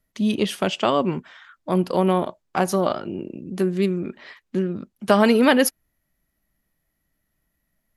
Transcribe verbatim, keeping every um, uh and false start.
die ist verstorben. Und auch noch, also, da, wie, da habe ich immer das